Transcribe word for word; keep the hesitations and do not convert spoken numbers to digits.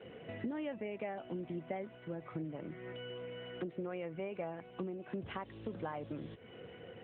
Neue Wege, um die Welt zu erkunden. Und neue Wege, um in Kontakt zu bleiben.